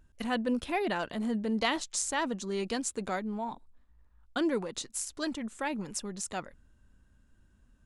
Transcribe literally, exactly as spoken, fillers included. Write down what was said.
It had been carried out and had been dashed savagely against the garden wall, under which its splintered fragments were discovered.